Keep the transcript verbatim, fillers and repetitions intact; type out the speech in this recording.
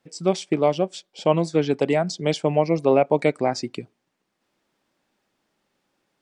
Aquests dos filòsofs són els vegetarians més famosos de l'època clàssica.